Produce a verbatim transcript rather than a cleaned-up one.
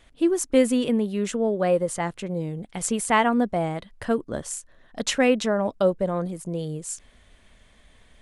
He was busy in the usual way this afternoon as he sat on the bed, coatless, a trade journal open on his knees.